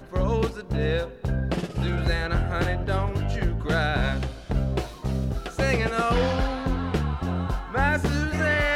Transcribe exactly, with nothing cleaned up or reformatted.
Froze to death. Susanna, honey, don't you cry. Singing, oh, my Susanna.